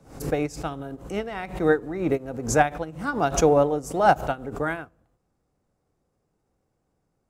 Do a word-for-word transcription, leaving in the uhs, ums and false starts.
based on an inaccurate reading of exactly how much oil is left underground.